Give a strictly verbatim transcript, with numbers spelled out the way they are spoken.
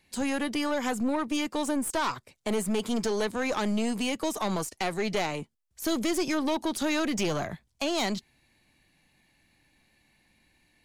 Toyota dealer has more vehicles in stock and is making delivery on new vehicles almost every day. So visit your local Toyota dealer and